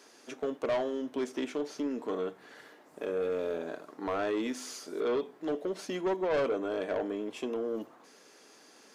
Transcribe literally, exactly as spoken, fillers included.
de comprar um PlayStation cinco, né? É, mas eu não consigo agora, né? Realmente não,